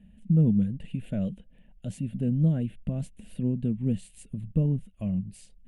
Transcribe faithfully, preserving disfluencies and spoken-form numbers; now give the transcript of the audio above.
moment he felt as if the knife passed through the wrists of both arms.